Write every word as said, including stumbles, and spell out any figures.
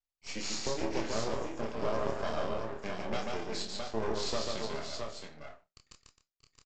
For sussing that.